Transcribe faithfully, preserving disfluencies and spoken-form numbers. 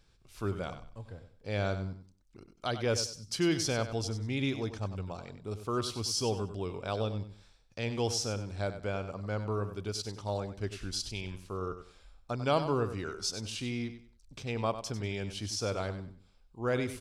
for them. Okay. And I guess two examples immediately come to mind. The first was Silver Blue. Ellen Engelson had been a member of the Distant Calling Pictures team for a number of years, and she came up to me and she said, I'm ready